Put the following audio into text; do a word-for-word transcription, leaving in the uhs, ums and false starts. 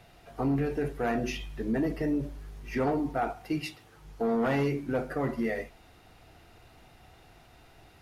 Under the French Dominican Jean-Baptiste Henri Lecordier.